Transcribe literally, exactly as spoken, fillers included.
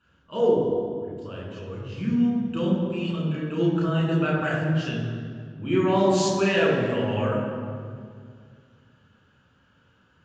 "Oh," replied George, "you don't be under no kind of apprehension. We're all square, we are."